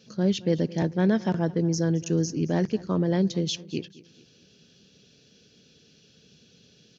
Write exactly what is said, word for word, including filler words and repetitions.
کاهش پیدا کرد و نه فقط به میزان جزئی بلکه کاملا چشمگیر.